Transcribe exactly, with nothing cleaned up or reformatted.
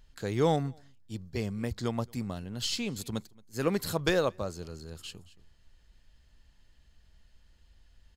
כיום היא באמת לא מתאימה לנשים. זאת אומרת, זה לא מתחבר הפאזל הזה איכשהו.